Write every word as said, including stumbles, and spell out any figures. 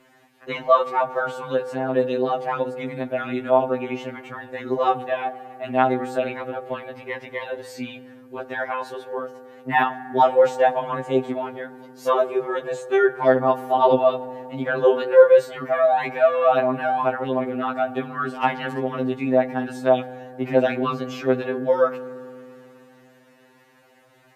They loved how personal it sounded. They loved how it was giving them value, no obligation in return. They loved that, and now they were setting up an appointment to get together to see what their house was worth. Now, one more step I want to take you on here. Some of you heard this third part about follow-up, and you got a little bit nervous, and you were kind of like, oh, I don't know, I don't really want to go knock on doors. I never wanted to do that kind of stuff because I wasn't sure that it worked.